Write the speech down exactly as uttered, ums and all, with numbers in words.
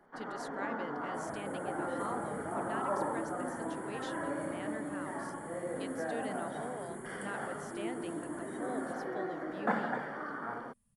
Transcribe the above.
To describe it as standing in a hollow would not express the situation of the manor house. It stood in a hole, notwithstanding that the hole was full of beauty.